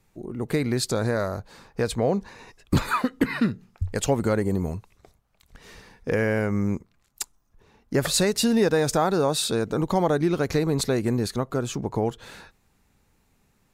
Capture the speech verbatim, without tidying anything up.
lokallister her, her til morgen. Jeg tror, vi gør det igen i morgen. Øhm, jeg sagde tidligere, da jeg startede også, nu kommer der et lille reklameindslag igen, jeg skal nok gøre det super kort.